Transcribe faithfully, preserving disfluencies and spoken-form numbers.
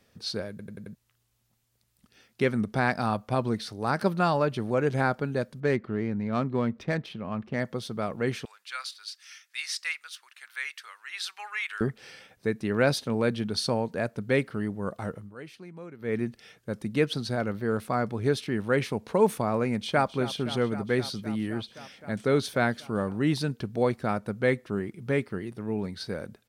said. Given the pa- uh, public's lack of knowledge of what had happened at the bakery and the ongoing tension on campus about racial injustice, these statements would convey to a reasonable reader that the arrest and alleged assault at the bakery were racially motivated, that the Gibsons had a verifiable history of racial profiling and shoplifters shop, shop, over shop, the basis shop, of the shop, years, shop, shop, and shop, those shop, facts shop, were a reason to boycott the bakery, bakery, the ruling said.